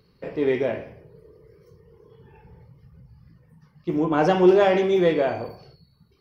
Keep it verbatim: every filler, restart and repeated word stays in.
ते वेगळं आहे की माझा मुलगा आणि मी वेगळा आहोत.